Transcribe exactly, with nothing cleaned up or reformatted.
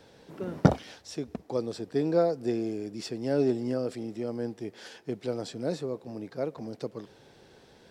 Se, cuando se tenga de diseñado y delineado definitivamente el Plan Nacional, se va a comunicar como esta por